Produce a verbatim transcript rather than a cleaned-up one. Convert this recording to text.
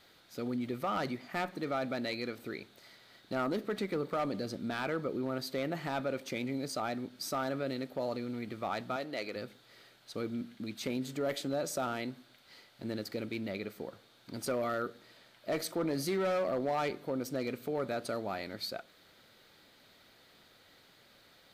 So when you divide, you have to divide by negative three. Now in this particular problem it doesn't matter, but we want to stay in the habit of changing the side, sign of an inequality when we divide by a negative. So we, we change the direction of that sign, and then it's going to be negative four. And so our x coordinate is zero, our y coordinate is negative four, that's our y-intercept.